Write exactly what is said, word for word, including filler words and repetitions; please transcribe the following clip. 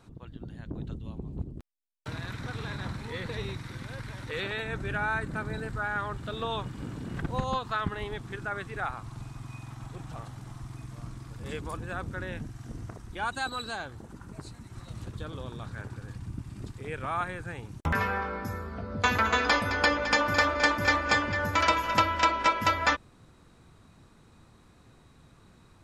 Paljud है कोई तो दुआ मांगो ए विराज तवे दे पै हुन चलो ओ सामने में फिरदा वैसी रहा उठा ए मौलवी साहब खड़े क्या था मौलवी साहब चलो अल्लाह खैर करे ए राह है सही